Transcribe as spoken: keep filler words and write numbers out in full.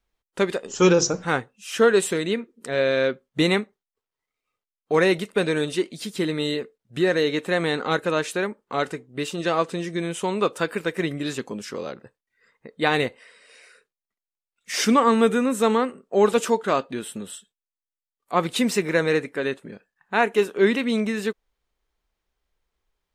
Tabii tabii. Söylesen. Ha, şöyle söyleyeyim. Ee, benim oraya gitmeden önce iki kelimeyi bir araya getiremeyen arkadaşlarım artık beşinci altıncı günün sonunda takır takır İngilizce konuşuyorlardı. Yani şunu anladığınız zaman orada çok rahatlıyorsunuz. Abi kimse gramere dikkat etmiyor. Herkes öyle bir İngilizce